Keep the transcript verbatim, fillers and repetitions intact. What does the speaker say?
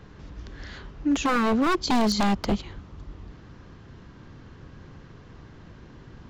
джой выйди из этой